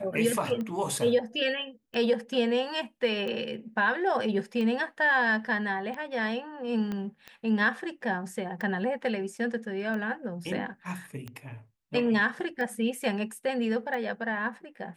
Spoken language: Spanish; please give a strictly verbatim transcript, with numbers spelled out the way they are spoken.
es Ellos tienen, fastuosa. ellos tienen, ellos tienen, este, Pablo, ellos tienen hasta canales allá en, en, en África, o sea, canales de televisión, te estoy hablando, o En sea, África. No, en África sí, se han extendido para allá, para África.